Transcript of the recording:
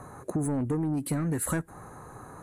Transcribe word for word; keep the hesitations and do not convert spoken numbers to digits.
Couvent dominicain des frères